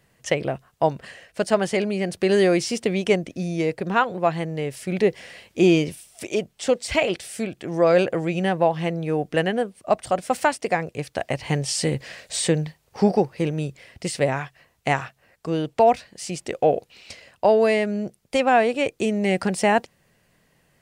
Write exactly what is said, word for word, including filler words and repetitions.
taler om. For Thomas Helmig, han spillede jo i sidste weekend i København, hvor han øh, fyldte et, et totalt fyldt Royal Arena, hvor han jo blandt andet optrådte for første gang efter, at hans øh, søn Hugo Helmig desværre er gået bort sidste år. Og øh, det var jo ikke en øh, koncert